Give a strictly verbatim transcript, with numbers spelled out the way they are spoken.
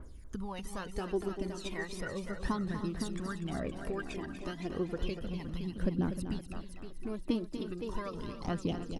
The boy sat doubled within his chair, so overcome by the extraordinary fortune that had overtaken him that he could not speak, nor think even clearly as yet.